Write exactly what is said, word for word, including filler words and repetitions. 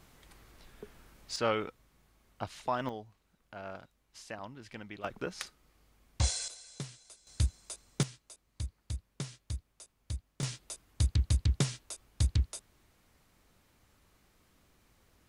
So a final uh, sound is going to be like this.